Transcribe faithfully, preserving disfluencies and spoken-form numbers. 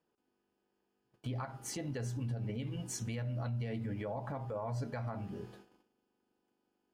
Die Aktien des Unternehmens werden an der New Yorker Börse gehandelt.